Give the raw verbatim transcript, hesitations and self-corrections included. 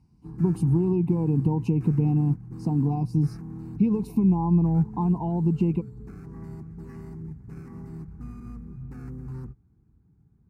Looks really good in Dolce and Gabbana sunglasses. He looks phenomenal on all the Jacob...